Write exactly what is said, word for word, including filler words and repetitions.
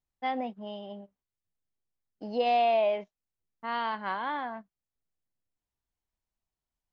नहीं। यस। हाँ हाँ।